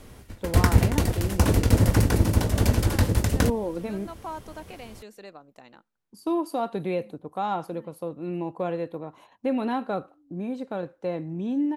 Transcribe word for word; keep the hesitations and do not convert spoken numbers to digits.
人は得なくていいんですよ。そう、でも、自分のパートだけ練習すればみたいな。そうそう、あとデュエットとか、それはい。こそ、うん、もうクワルテットとか。でもなんか、ミュージカルってみんな